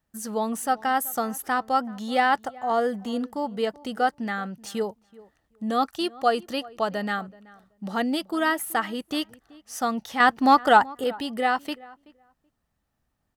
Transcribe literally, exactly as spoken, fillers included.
राजवंशका संस्थापक गियाथ अल दिनको व्यक्तिगत नाम थियो, न कि पैतृक पदनाम, भन्ने कुरा साहित्यिक, सङ्ख्यात्मक र एपिग्राफिक